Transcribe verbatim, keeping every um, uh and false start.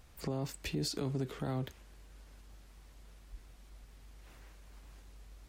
The laugh pierced over the crowd.